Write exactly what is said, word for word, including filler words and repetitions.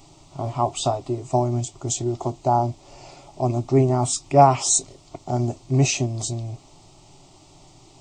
and helps out the environment, because it will cut down on the greenhouse gas and emissions and